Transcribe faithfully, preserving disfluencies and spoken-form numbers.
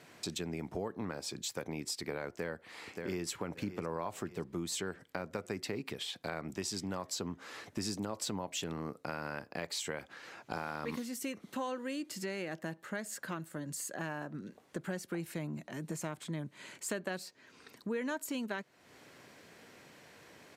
And the important message that needs to get out there, there is when people are offered their booster, uh, that they take it. Um, this is not some. This is not some optional uh, extra. Um, because you see, Paul Reid today at that press conference, um, the press briefing uh, this afternoon, said that we're not seeing vaccines.